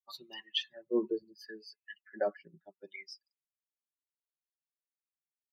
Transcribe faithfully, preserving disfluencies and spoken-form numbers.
also managed several businesses and production companies.